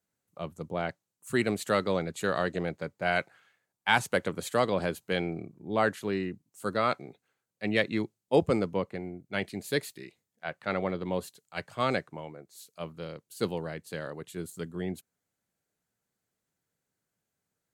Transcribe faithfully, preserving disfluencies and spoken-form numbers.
of the Black freedom struggle, and it's your argument that that aspect of the struggle has been largely forgotten. And yet you open the book in nineteen sixty at kind of one of the most iconic moments of the civil rights era, which is the Greensboro